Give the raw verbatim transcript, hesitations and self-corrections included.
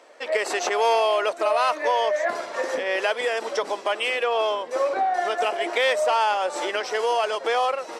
Que se llevó los trabajos, eh, la vida de muchos compañeros, nuestras riquezas y nos llevó a lo peor.